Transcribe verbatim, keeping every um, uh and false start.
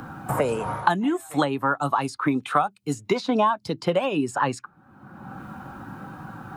A new flavor of ice cream truck is dishing out to today's ice cream.